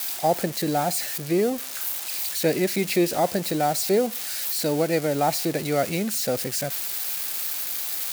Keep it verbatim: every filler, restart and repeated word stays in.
open to last view. So if you choose open to last view, so whatever last view that you are in, so for example,